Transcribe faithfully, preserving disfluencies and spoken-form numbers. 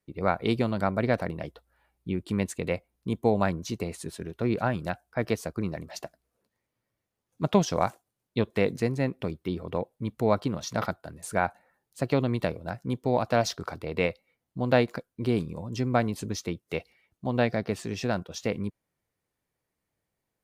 では営業の頑張りが足りないという決めつけで日報を毎日提出するという安易な解決策になりました。まあ、当初はよって全然と言っていいほど日報は機能しなかったんですが、先ほど見たような日報を新しく過程で問題原因を順番に潰していって問題解決する手段として